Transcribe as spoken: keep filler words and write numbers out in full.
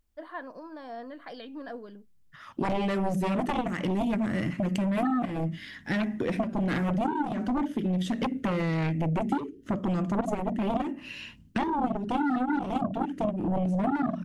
نلحق نقوم ن- نلحق العيد من اوله. وال- والزيارات العائلية بقى احنا كمان آه، انا احنا كنا قاعدين يعتبر في في شقة آه، جدتي، فكنا نعتبر زيارات عيلة. أول وتاني يوم العيد دول كانوا بيبقوا بالنسبة لنا